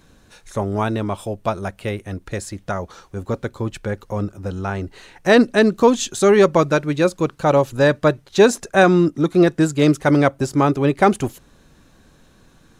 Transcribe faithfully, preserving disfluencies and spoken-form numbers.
Hlongwane Magopa, Lakay and Percy Tau. We've got the coach back on the line. And and coach, sorry about that, we just got cut off there, but just um looking at these games coming up this month, when it comes to